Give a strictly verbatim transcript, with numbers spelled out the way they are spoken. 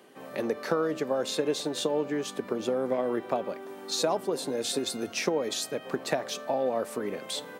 and the courage of our citizen soldiers to preserve our republic. Selflessness is the choice that protects all our freedoms.